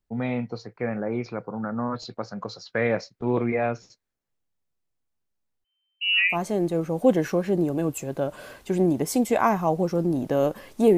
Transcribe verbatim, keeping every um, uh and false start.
documento, se queda en la isla por una noche, pasan cosas feas y turbias. 发现就是说，或者说是你有没有觉得，就是你的兴趣爱好，或者说你的业余